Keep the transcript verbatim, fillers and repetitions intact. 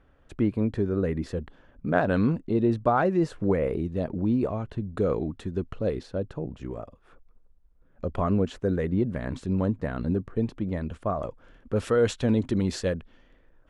Speaking to the lady, said, "Madam, it is by this way that we are to go to the place I told you of." Upon which the lady advanced and went down, and the prince began to follow, but first turning to me said,